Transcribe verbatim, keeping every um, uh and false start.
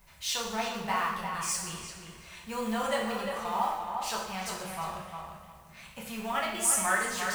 She'll write you back and be sweet. You'll know that when you call, she'll answer the phone. If you want to be smart as your